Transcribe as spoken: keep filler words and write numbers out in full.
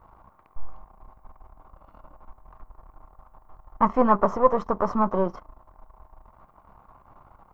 афина посоветуй что посмотреть